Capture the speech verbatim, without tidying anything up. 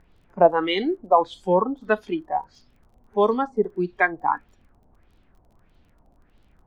Fredament dels forns de frites. Forma circuit tancat.